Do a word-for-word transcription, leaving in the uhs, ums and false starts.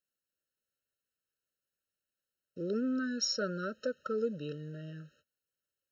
Лунная соната колыбельная.